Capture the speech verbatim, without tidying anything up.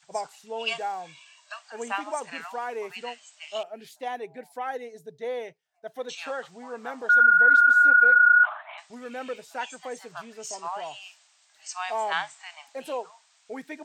about slowing down. And when you think about Good Friday, if you don't uh, understand it, Good Friday is the day that for the church, we remember something very specific. We remember the sacrifice of Jesus on the cross. Um, and so when we think